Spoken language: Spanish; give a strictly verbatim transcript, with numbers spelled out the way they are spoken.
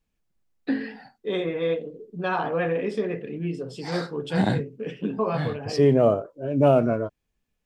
Eh, nada, bueno, ese es el estribillo. Si no escuchaste, no va por ahí. Sí, no, no, no, no.